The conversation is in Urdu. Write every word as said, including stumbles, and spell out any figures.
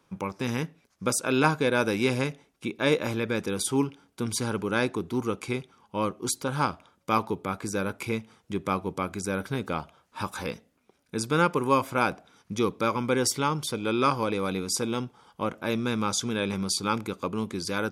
پڑھتے ہیں، بس اللہ کا ارادہ یہ ہے کہ اے اہل بیت رسول تم سے ہر برائی کو دور رکھے اور اس طرح پاک و پاکیزہ رکھے جو پاک و پاکیزہ رکھنے کا حق ہے۔ اس بنا پر وہ افراد جو پیغمبر اسلام صلی اللہ علیہ وآلہ وسلم اور ائمہ معصومین علیہم السلام کے قبروں کی زیارت